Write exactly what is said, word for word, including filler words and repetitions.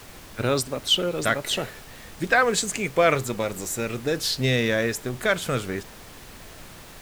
Raz, dwa, trzy, raz, tak. dwa, trzy. Witamy wszystkich bardzo, bardzo serdecznie. Ja jestem Karczmarz Wiejski.